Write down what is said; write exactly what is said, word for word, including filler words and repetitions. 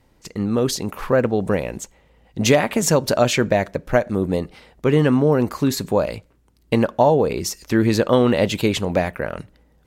and most incredible brands. Jack has helped to usher back the prep movement, but in a more inclusive way, and always through his own educational background.